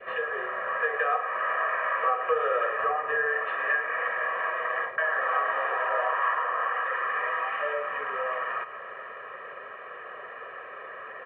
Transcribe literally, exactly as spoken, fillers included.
Chevy pickup. I put a John Deere engine in.